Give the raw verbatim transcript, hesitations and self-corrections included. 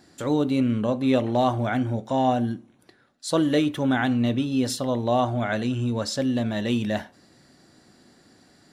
مسعود رضي الله عنه قال: صليت مع النبي صلى الله عليه وسلم ليلة